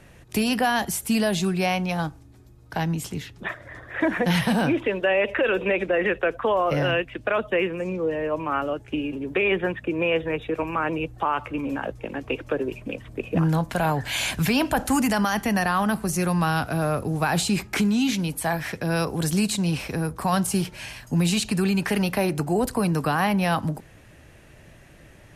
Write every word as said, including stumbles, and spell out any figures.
tega stila življenja, kaj misliš? Mislim, da je kar od nekdaj že tako, ja. Čeprav se izmenjujejo malo ti ljubezenski, nežnejši romani, pa kriminalke na teh prvih mestih. Ja. No prav. Vem pa tudi, da imate na Ravnah oziroma uh, v vaših knjižnicah uh, v različnih uh, koncih v Mežiški dolini kar nekaj dogodkov in dogajanja.